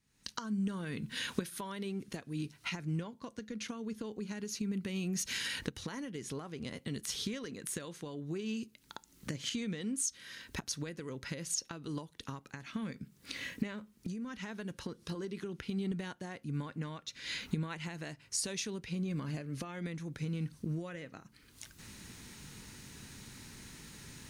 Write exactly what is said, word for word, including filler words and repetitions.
unknown. We're finding that we have not got the control we thought we had as human beings. The planet is loving it and it's healing itself while we, the humans, perhaps we're the real pests, are locked up at home. Now, you might have an, a political opinion about that. You might not. You might have a social opinion, you might have an environmental opinion, whatever.